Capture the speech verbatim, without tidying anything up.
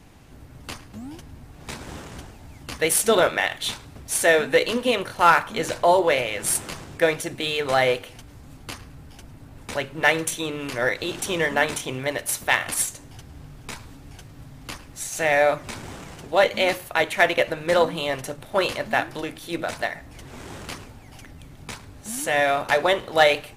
they still don't match. So the in-game clock is always going to be like like nineteen or eighteen or nineteen minutes fast. So what if I try to get the middle hand to point at that blue cube up there? So I went like